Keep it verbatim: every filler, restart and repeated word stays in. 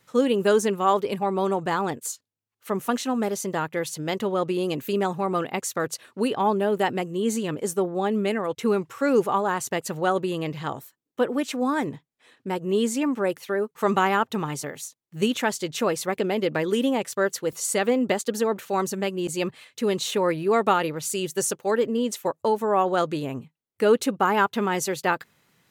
including those involved in hormonal balance. From functional medicine doctors to mental well-being and female hormone experts, we all know that magnesium is the one mineral to improve all aspects of well-being and health. But which one? Magnesium Breakthrough from Bioptimizers, the trusted choice recommended by leading experts with seven best-absorbed forms of magnesium to ensure your body receives the support it needs for overall well-being. Go to bioptimizers dot com.